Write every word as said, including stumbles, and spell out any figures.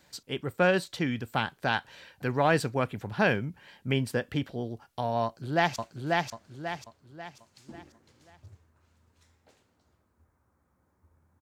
It refers to the fact that the rise of working from home means that people are less, less, less, less, less, less.